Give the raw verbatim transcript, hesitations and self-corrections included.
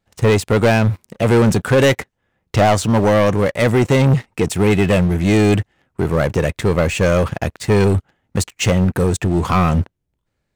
Today's program, Everyone's a Critic, Tales from a World Where Everything Gets Rated and Reviewed. We've arrived at Act two of our show. Act two, Mister Chen Goes to Wuhan.